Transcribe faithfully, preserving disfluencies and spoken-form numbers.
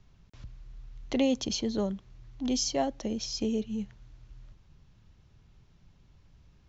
третий сезон десятая серия